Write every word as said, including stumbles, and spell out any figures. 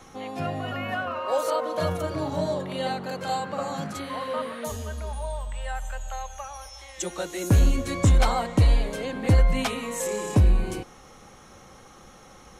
ਉਹ ਸਭ ਦਫਨ ਹੋ ਗਿਆ ਕਿਤਾਬਾਂ 'ਚ ਜੋ ਕਦੇ ਨੀਂਦ ਚੁਰਾ ਕੇ ਮਿਲਦੀ ਸੀ।